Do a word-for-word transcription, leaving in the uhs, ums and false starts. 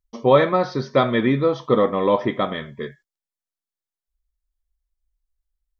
Los poemas están medidos cronológicamente.